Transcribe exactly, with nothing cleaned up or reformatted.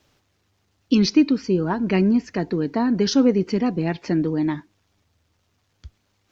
Instituzioa gainezkatu eta desobeditzera behartzen duena.